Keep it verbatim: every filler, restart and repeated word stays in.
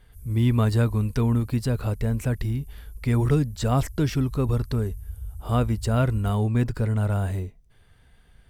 मी माझ्या गुंतवणुकीच्या खात्यांसाठी केवढं जास्त शुल्क भरतोय हा विचार नाउमेद करणारा आहे.